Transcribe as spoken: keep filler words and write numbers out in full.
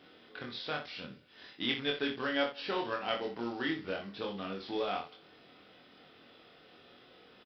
conception. Even if they bring up children, I will bereave them till none is left.